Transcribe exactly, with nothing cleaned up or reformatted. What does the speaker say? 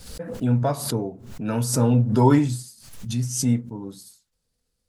e um pastor, não são dois discípulos.